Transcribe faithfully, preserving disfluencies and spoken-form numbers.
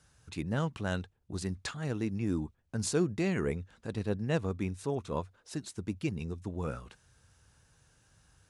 What he now planned was entirely new and so daring that it had never been thought of since the beginning of the world.